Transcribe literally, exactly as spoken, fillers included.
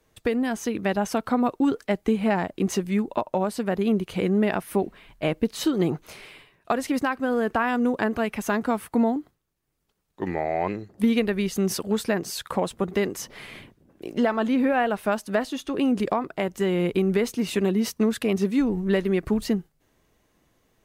Spændende at se, hvad der så kommer ud af det her interview, og også hvad det egentlig kan ende med at få af betydning. Og det skal vi snakke med dig om nu, Andrej Kasankov. Godmorgen. Godmorgen. Weekendavisens Ruslands korrespondent. Lad mig lige høre allerførst. Hvad synes du egentlig om, at en vestlig journalist nu skal interviewe Vladimir Putin?